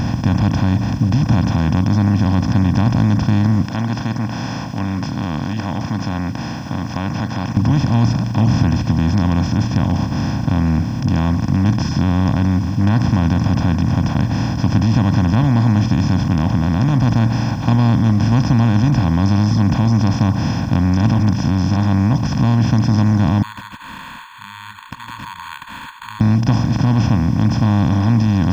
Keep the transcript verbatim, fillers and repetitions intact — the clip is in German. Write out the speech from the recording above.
der Partei Die Partei. Dort ist er nämlich auch als Kandidat angetreten, angetreten und äh, ja auch mit seinen äh, Wahlplakaten durchaus auffällig gewesen, aber das ist ja auch ähm, ja, mit äh, ein Merkmal der Partei Die Partei. So, für die ich aber keine Werbung machen möchte, ich selbst bin auch in einer anderen Partei, aber ähm, ich wollte es mal erwähnt haben, also das ist so ein Tausendsasser, ähm, er hat auch mit äh, Sarah Knox, glaube ich, schon zusammengearbeitet. Doch, ich glaube schon, und zwar haben die